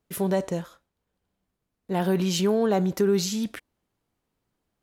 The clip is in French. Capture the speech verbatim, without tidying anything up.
fondateur. La religion, la mythologie,